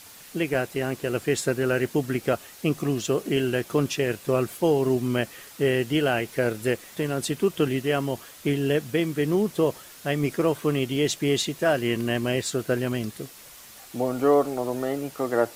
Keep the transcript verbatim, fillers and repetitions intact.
legati anche alla Festa della Repubblica, incluso il concerto al Forum eh, di Leichhardt. Innanzitutto gli diamo il benvenuto ai microfoni di S B S Italian, maestro Tagliamento. Buongiorno Domenico, grazie